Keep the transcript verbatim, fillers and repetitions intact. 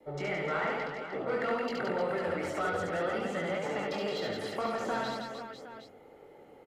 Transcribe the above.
Dan, right? We're going to go over the responsibilities and expectations for massage